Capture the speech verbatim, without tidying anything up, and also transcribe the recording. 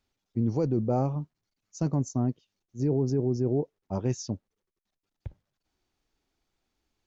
une voie de Bar, cinquante-cinq, zéro zéro zéro à Resson